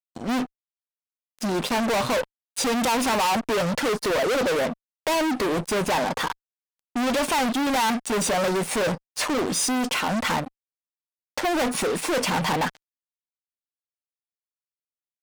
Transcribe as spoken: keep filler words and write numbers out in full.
域。几天过后，秦昭襄王屏退左右的人，单独接见了他，与这范雎呢进行了一次促膝长谈。通过此次长谈呢，